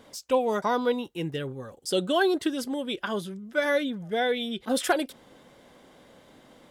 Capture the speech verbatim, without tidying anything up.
restore harmony in their world. So going into this movie, I was very, very, I was trying to